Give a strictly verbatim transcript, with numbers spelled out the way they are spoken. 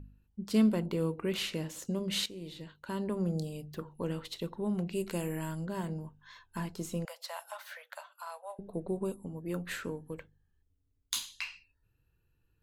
Jemba Deogratius n'omushaija kandi omunyeeto orahukire kuba omugiiga rurangaanwa aha kizinga kya Africa ahabw'obukugu bwe omu by'obushuuburo.